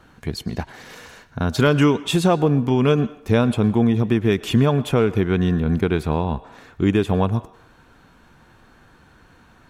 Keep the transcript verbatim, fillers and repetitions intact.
뵙겠습니다. 아, 지난주 시사본부는 대한전공의협의회 김형철 대변인 연결해서 의대 정원 확